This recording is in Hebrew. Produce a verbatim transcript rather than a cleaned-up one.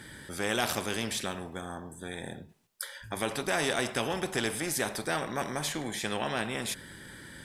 ואלה החברים שלנו גם, ו... אבל אתה יודע, היתרון בטלוויזיה, אתה יודע, משהו שנורא מעניין,